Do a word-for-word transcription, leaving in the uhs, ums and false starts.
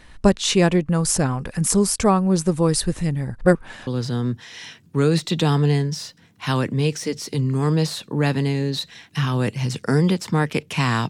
But she uttered no sound, and so strong was the voice within her. Capitalism rose to dominance, how it makes its enormous revenues, how it has earned its market cap,